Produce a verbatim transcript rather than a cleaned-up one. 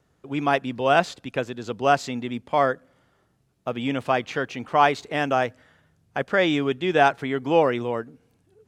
We might be blessed because it is a blessing to be part of a unified church in Christ, and I, I pray you would do that for your glory, Lord.